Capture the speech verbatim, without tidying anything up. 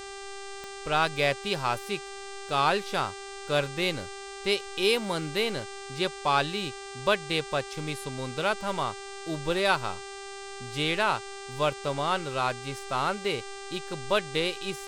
प्रागैतिहासिक काल शा करदे न ते एह् मनदे न जे पाली बड्डे पच्छमी समुंदरा थमां उब्भरेआ हा, जेह्‌ड़ा वर्तमान राजस्थान दे इक बड्डे हिस्से